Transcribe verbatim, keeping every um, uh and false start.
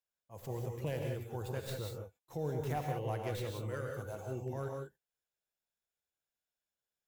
uh, for the planting. Of course, that's the corn capital, I guess, of America, that whole part.